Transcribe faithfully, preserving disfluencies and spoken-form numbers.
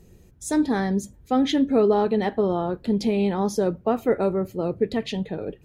Sometimes, function prolog and epilogue contain also buffer overflow protection code.